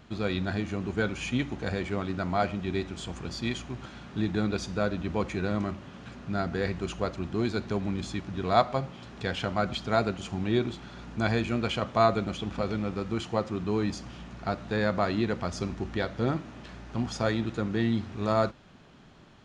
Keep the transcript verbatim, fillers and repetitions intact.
aí na região do Velho Chico, que é a região ali da margem direita de São Francisco, ligando a cidade de Baltirama na B R duzentos e quarenta e dois até o município de Lapa, que é a chamada Estrada dos Romeiros. Na região da Chapada, nós estamos fazendo a da duzentos e quarenta e dois até a Bahia, passando por Piatã. Estamos saindo também lá